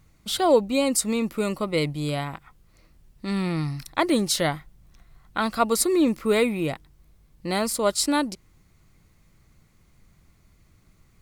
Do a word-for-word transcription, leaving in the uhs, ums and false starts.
Sha obi entumi mpue nkɔ baabia. Hmm, adenkyira. Anka bosome mpue awia. Nanso ɔkyena de